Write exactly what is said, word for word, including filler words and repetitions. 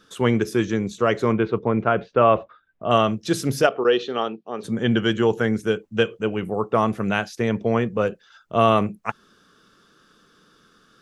swing decisions, strike zone discipline type stuff. Um, just some separation on on some individual things that that that we've worked on from that standpoint. But um, I